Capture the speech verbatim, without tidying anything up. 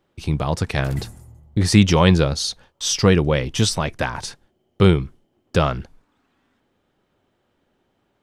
King Baltakand. Because he joins us straight away, just like that. Boom. Done.